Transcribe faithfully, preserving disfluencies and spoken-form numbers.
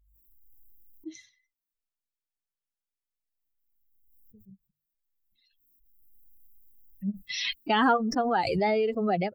Không, không phải đây, không phải đáp